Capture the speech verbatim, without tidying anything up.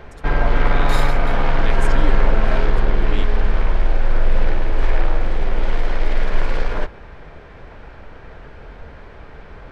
Next year, week.